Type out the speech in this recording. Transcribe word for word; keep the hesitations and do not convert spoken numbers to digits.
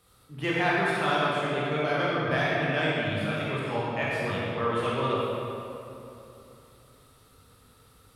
Give hackers time, I'm sure they could. I remember back in the nineties, I think it was called X-Link, where it was like one of the